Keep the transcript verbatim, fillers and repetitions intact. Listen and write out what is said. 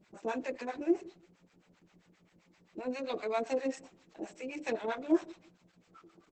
bastante carne. Entonces lo que va a hacer es así cerrarla